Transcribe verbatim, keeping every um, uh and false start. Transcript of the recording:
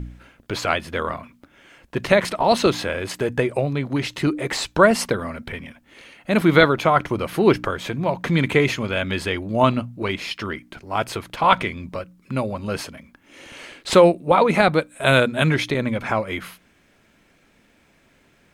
besides their own. The text also says that they only wish to express their own opinion. And if we've ever talked with a foolish person, well, communication with them is a one-way street. Lots of talking, but no one listening. So while we have an understanding of how a